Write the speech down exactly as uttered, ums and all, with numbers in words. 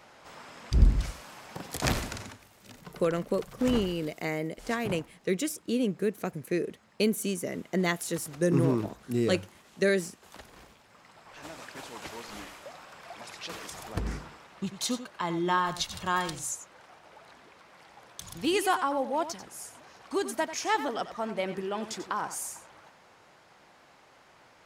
quote unquote clean and dieting. They're just eating good fucking food in season, and that's just the normal. Mm-hmm. Yeah. Like there's we took a large prize. These are our waters. Goods that travel upon them belong to us.